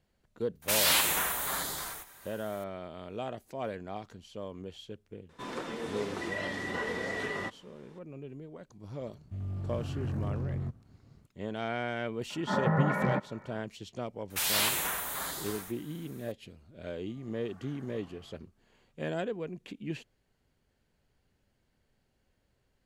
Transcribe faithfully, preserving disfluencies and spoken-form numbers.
Good ball. Had uh, a lot of falling in Arkansas, Mississippi. So it wasn't under me working for her, cause she was my ring. And I, when she said B flat, sometimes she stomp off a song. It would be E natural, uh, E ma D major or something. And I wasn't used.